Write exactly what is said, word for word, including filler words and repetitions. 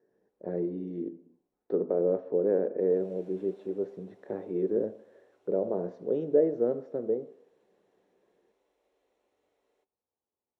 Aí, toda parada lá fora é um objetivo assim de carreira grau máximo. E em dez anos também,